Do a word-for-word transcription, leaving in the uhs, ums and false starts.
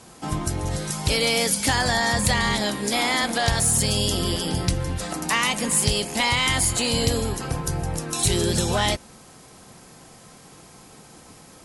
It is colors I have never seen. I can see past you to the white.